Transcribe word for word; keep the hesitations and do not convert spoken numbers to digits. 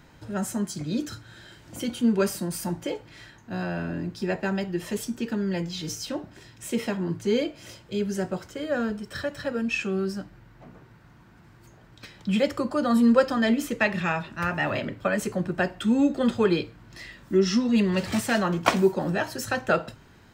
vingt centilitres. C'est une boisson santé euh, qui va permettre de faciliter quand même la digestion, c'est fermenté et vous apporter euh, des très très bonnes choses. Du lait de coco dans une boîte en alu, c'est pas grave. Ah bah ouais, mais le problème c'est qu'on peut pas tout contrôler. Le jour où ils mettront ça dans des petits bocaux en verre, ce sera top.